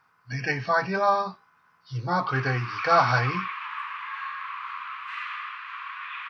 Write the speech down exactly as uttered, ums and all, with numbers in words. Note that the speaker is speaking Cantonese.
你哋快啲啦，姨媽佢哋而家喺